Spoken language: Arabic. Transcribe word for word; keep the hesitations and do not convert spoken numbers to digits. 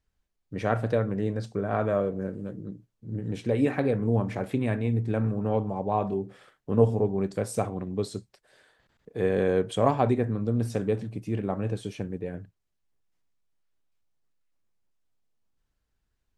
مش عارفه تعمل ايه، الناس كلها قاعده م- م- م- مش لاقيين حاجه يعملوها، مش عارفين يعني ايه نتلم ونقعد مع بعض و- ونخرج ونتفسح وننبسط. آه، بصراحه دي كانت من ضمن السلبيات الكتير اللي عملتها السوشيال ميديا يعني.